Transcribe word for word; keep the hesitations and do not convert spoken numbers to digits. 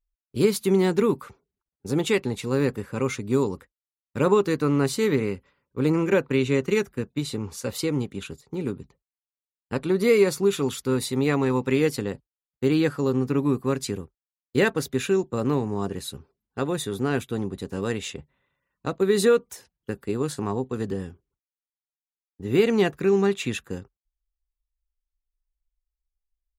Есть у меня друг, замечательный человек и хороший геолог. Работает он на севере, в Ленинград приезжает редко, писем совсем не пишет, не любит. От людей я слышал, что семья моего приятеля переехала на другую квартиру. Я поспешил по новому адресу. Авось узнаю что-нибудь о товарище. А повезет, так и его самого повидаю. Дверь мне открыл мальчишка.